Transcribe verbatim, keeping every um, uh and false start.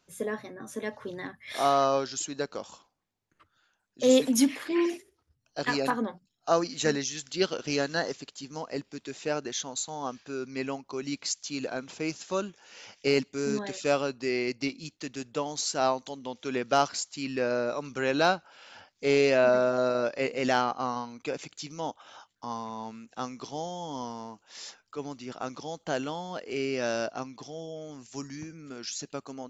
C'est la reine, hein, c'est la queen. Hein. Ah, je suis d'accord. Je Et suis... du coup... Ah, Rihanna. pardon. Ah oui, j'allais juste dire, Rihanna, effectivement, elle peut te faire des chansons un peu mélancoliques, style Unfaithful, et elle peut te Ouais, faire des, des hits de danse à entendre dans tous les bars, style euh, Umbrella, et ouais, euh, elle, elle a un, effectivement un, un grand, euh, comment dire, un grand talent et euh, un grand volume, je sais pas comment